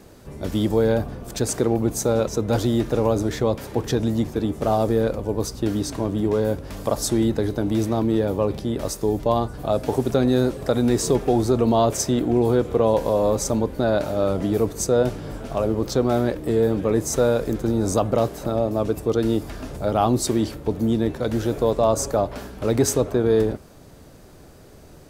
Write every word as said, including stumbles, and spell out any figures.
vývoje. V České republice se daří trvale zvyšovat počet lidí, kteří právě v oblasti výzkumu a vývoje pracují, takže ten význam je velký a stoupá. Ale pochopitelně tady nejsou pouze domácí úlohy pro uh, samotné uh, výrobce, ale my potřebujeme i velice intenzivně zabrat uh, na vytvoření rámcových podmínek, ať už je to otázka legislativy,